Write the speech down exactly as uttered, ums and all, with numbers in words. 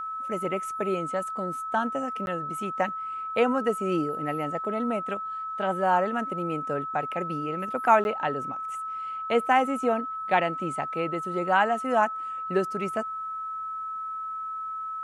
ofrecer experiencias constantes a quienes nos visitan, hemos decidido, en alianza con el Metro, trasladar el mantenimiento del Parque Arví y el Metrocable a los martes. Esta decisión garantiza que desde su llegada a la ciudad, los turistas